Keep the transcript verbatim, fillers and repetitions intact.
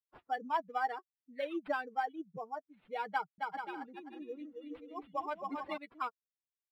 ਫਰਮਾਂ ਦੁਆਰਾ ਲਈ ਜਾਣ ਵਾਲੀ ਬਹੁਤ ਜ਼ਿਆਦਾ ਬਹੁਤ ਬਹੁਤ ਦੇ ਵਿੱਚ